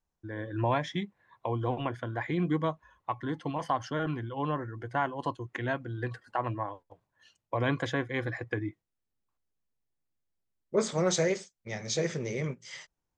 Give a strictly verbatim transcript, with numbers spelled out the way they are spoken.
المواشي او اللي هم الفلاحين بيبقى عقليتهم اصعب شويه من الاونر بتاع القطط والكلاب اللي انت بتتعامل معاهم. ولا انت شايف ايه في الحته دي؟ بص، هو انا شايف يعني شايف ان ايه،